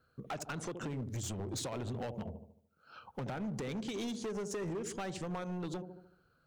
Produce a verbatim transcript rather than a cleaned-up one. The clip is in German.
als Antwort kriegen, wieso, ist doch alles in Ordnung. Und dann denke ich, ist es sehr hilfreich, wenn man so